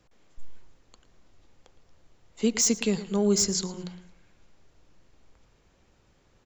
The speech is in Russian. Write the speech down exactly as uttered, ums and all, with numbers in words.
фиксики новый сезон